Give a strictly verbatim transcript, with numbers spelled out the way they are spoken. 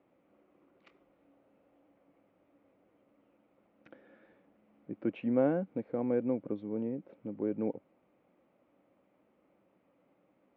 Vytočíme, necháme jednou prozvonit, nebo jednou